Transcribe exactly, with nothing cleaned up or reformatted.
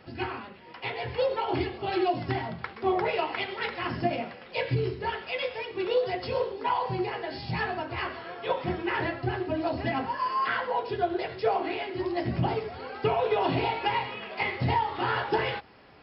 God. And if you know him for yourself, for real, and like I said, if he's done anything for you that you know beyond a shadow of a doubt you cannot have done for yourself, I want you to lift your hands in this place, throw your head back, and tell God thank you.